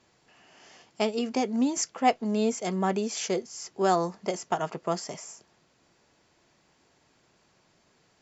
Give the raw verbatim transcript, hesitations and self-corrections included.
and if that means cracked knees and muddy shirts well that's part of the process